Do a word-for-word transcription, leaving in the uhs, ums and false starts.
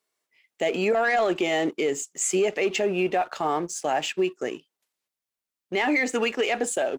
That U R L again is cfhou.com slash weekly. Now here's the weekly episode.